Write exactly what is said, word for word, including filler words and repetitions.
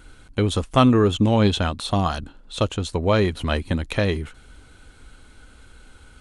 There was a thunderous noise outside, such as the waves make in a cave.